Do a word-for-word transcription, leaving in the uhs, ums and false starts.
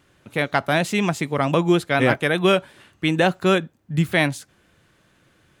kayak katanya sih masih kurang bagus kan. Yeah. Akhirnya gue pindah ke defense.